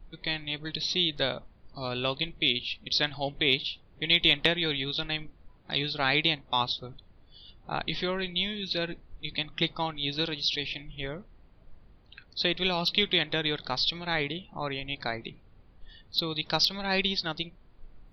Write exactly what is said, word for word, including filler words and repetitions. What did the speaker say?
you can able to see the uh, login page. It's an home page. You need to enter your username, uh, user I D and password. Uh, if you're a new user, you can click on user registration here. So it will ask you to enter your customer I D or unique I D. So the customer I D is nothing